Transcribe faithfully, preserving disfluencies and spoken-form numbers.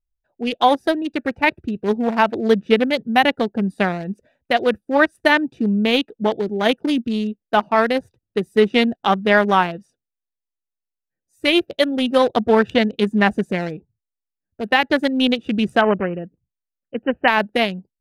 We also need to protect people who have legitimate medical concerns that would force them to make what would likely be the hardest decision of their lives. Safe and legal abortion is necessary, but that doesn't mean it should be celebrated. It's a sad thing.